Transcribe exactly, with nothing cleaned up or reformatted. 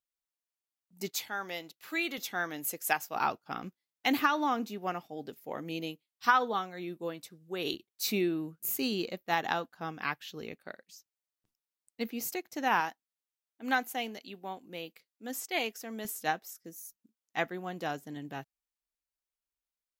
determined, predetermined successful outcome? And how long do you want to hold it for? Meaning, how long are you going to wait to see if that outcome actually occurs? If you stick to that, I'm not saying that you won't make mistakes or missteps, because everyone does in investing.